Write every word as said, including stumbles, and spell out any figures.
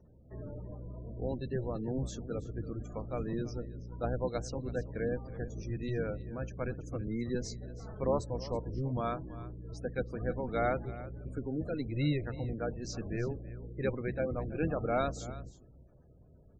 Ontem teve um anúncio pela Prefeitura de Fortaleza da revogação do decreto que atingiria mais de quarenta famílias próximo ao shopping Rio Mar. Esse decreto foi revogado e foi com muita alegria que a comunidade recebeu. Queria aproveitar e mandar um grande abraço